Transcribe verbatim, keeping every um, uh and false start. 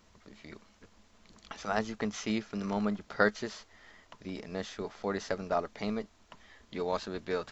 review. So as you can see, from the moment you purchase the initial forty-seven dollar payment, you'll also be able to